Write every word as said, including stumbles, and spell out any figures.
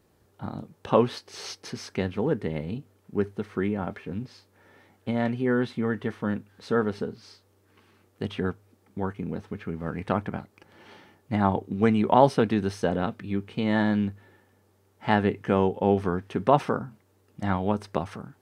uh, posts to schedule a day with the free options, and here's your different services that you're working with, which we've already talked about. Now, when you also do the setup, you can have it go over to Buffer. Now, what's Buffer?